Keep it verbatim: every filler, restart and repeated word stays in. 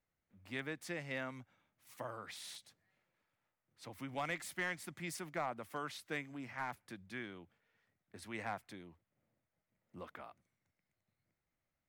Give it to him first. So if we want to experience the peace of God, the first thing we have to do is we have to look up.